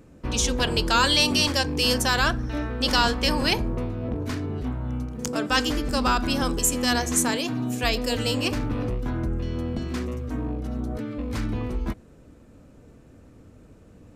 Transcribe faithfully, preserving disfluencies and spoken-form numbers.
Tissue पर निकाल लेंगे इनका तेल सारा निकालते हुए, और बाकी के कबाब भी हम इसी तरह से सारे फ्राई कर लेंगे।